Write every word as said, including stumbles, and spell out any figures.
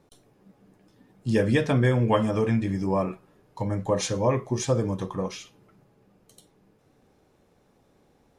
Hi havia també un guanyador individual, com en qualsevol cursa de motocròs.